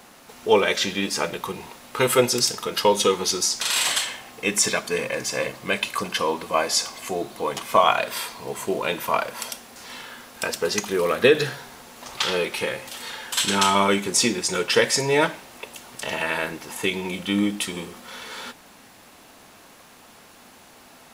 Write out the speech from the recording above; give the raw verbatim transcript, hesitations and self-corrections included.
all I actually did is under preferences and control surfaces, it's set up there as a Mackie control device four point five or four and five. That's basically all I did. Okay, now you can see there's no tracks in here, and the thing you do to